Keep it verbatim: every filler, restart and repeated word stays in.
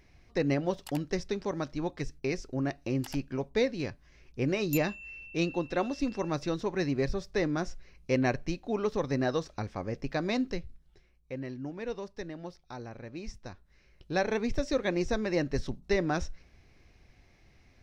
tenemos un texto informativo que es, es una enciclopedia. En ella encontramos información sobre diversos temas en artículos ordenados alfabéticamente. En el número dos tenemos a la revista. La revista se organiza mediante subtemas